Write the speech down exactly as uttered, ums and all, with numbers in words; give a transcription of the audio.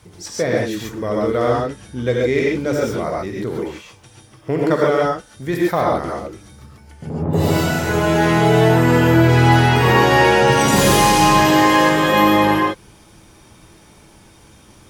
Spanish football ਦੌਰਾਨ ਲੱਗੇ ਨਸਲਵਾਦ ਦੇ ਦੋਸ਼। ਹੁਣ ਖਬਰਾਂ ਵਿਸਥਾਰ ਨਾਲ।